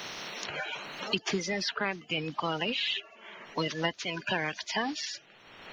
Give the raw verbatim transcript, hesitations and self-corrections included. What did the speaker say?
It is inscribed in Gaulish with Latin characters.